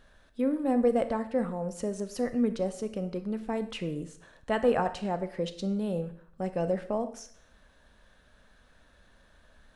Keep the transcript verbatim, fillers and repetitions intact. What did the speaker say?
You remember that Doctor Holmes says of certain majestic and dignified trees that they ought to have a Christian name, like other folks?